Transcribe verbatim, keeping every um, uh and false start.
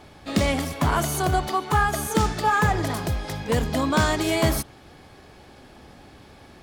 Passo dopo passo balla per domani e